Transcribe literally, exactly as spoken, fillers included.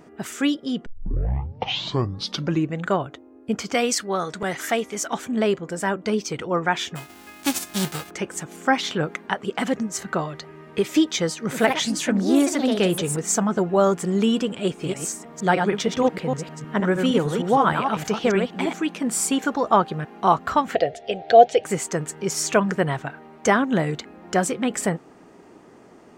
a free ebook sense to believe in God. In today's world where faith is often labelled as outdated or irrational, this ebook takes a fresh look at the evidence for God. It features reflections from years of engaging with some of the world's leading atheists, like Richard Dawkins, and reveals why, after hearing every conceivable argument, our confidence in God's existence is stronger than ever. Download Does It Make Sense?